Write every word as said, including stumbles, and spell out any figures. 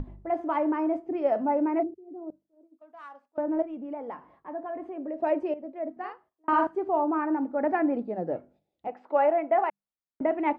Plus Y minus three Y minus three whole square equal to R square എന്നുള്ള രീതിയിലല്ല. അതൊക്കെ അവർ simplify ചെയ്തിട്ട് എടുത്ത ലാസ്റ്റ് ഫോം ആണ് നമുക്കിവിടെ തന്നിരിക്കുന്നത്. എക്സ് സ്ക്വയർ ഉണ്ട്, വൈ ഉണ്ട്, പിന്നെ